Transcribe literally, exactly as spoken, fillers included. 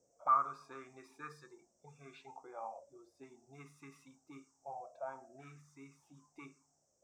Parle say necessity in Haitian Creole. You say nécessité. One more time. Nécessité.